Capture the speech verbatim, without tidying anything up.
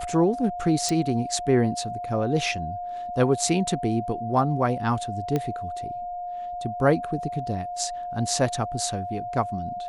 After all the preceding experience of the coalition, there would seem to be but one way out of the difficulty: to break with the Cadets and set up a Soviet government.